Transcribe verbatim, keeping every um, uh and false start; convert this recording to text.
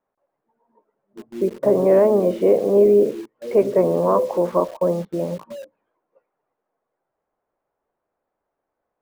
bitanyuranyije n ibiteganywa kuva ku ngingo